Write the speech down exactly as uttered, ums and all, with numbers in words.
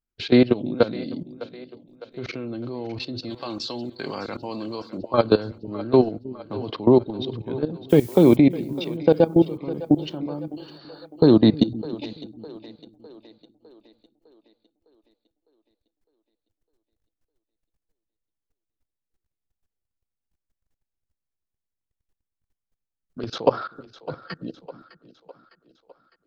是一种让你就是能够心情放松，对吧？然后能够很快的融入，然后投入工作，我觉得对各有利弊。其实在家工作和在公司上班各有利弊，各有利弊，各有利弊，各有利弊。没错，没错，没错，没错。